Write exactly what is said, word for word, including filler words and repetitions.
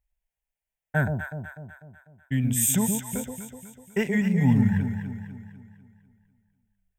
un. Une soupe et une moule.